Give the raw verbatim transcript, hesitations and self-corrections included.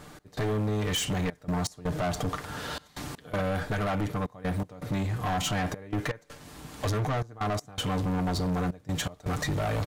létrejönni, és megértem azt, hogy a pártok legalább itt meg akarják mutatni a saját erejüket. Az önkormányzati választáson azt gondolom azonban ennek nincs alternatívája.